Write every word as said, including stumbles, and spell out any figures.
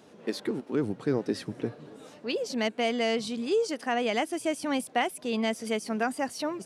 Est-ce que vous pourriez vous présenter, s'il vous plaît ? Oui, je m'appelle Julie, je travaille à l'association Espace, qui est une association d'insertion